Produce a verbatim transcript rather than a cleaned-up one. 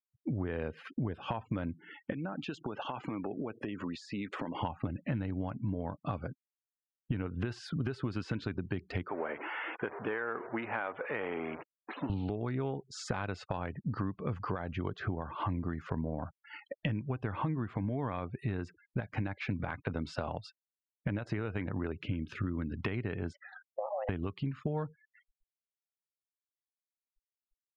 with with Hoffman, and not just with Hoffman, but what they've received from Hoffman, and they want more of it. You know, this this was essentially the big takeaway, that there we have a loyal, satisfied group of graduates who are hungry for more. And what they're hungry for more of is that connection back to themselves. And that's the other thing that really came through in the data is, what are they looking for?